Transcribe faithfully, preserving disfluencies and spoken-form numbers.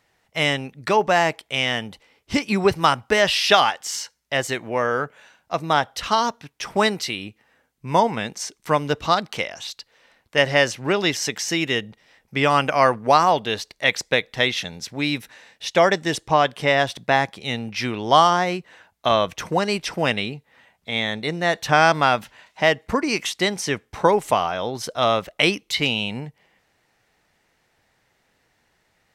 and go back and hit you with my best shots, as it were, of my top twenty moments from the podcast that has really succeeded beyond our wildest expectations. We've started this podcast back in July of twenty twenty, and in that time I've had pretty extensive profiles of eighteen